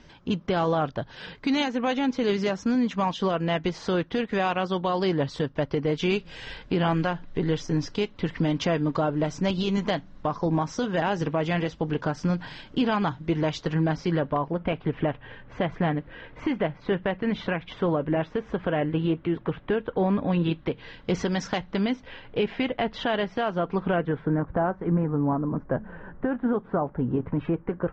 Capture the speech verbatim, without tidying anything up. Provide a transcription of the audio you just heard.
iddialardır. Güney Azərbaycan televiziyasının icmalçıları Nəbiz Soytürk və Araz Obalı ilə söhbət edəcəyik. İranda bilirsiniz ki, Türkmənçay müqaviləsinə yenidən baxılması və Azərbaycan Respublikasının İrana birləşdirilməsi ilə bağlı təkliflər səslənib. Siz də söhbətin iştirakçısı ola bilərsiniz. sıfır əlli yeddi yüz qırx dörd on on yeddi S M S xəttimiz, efir ət işarəsi azadlıq radiosu nöqtə az e-mail ünvanımızdır. dörd yüz otuz altı yetmiş yeddi qırx